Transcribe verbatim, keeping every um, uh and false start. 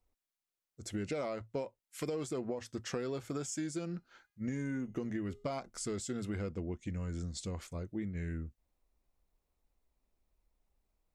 to be a Jedi. But for those that watched the trailer for this season, knew Gungi was back. So as soon as we heard the Wookiee noises and stuff, like we knew